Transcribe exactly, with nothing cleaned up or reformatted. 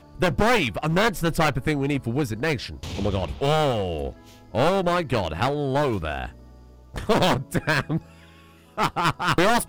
They're brave, and that's the type of thing we need for Wizard Nation. Oh my god. Oh. Oh my god. Hello there. Oh, damn. We are